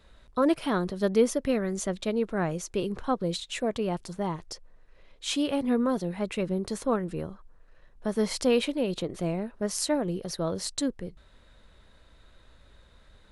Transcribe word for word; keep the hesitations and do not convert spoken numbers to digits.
on account of the disappearance of Jenny Brice being published shortly after that. She and her mother had driven to Thornville, but the station agent there was surly as well as stupid.